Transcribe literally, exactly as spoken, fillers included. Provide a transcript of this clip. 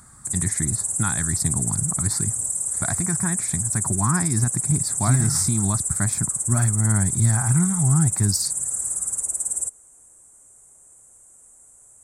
industries. Not every single one, obviously. But I think that's kind of interesting. It's like, why is that the case? Why yeah. do they seem less professional? Right, right, right. Yeah, I don't know why, because